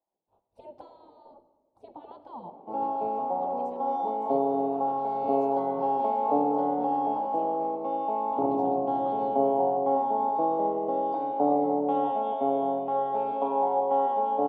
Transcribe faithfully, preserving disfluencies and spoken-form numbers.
কিন্তু কি বলো তো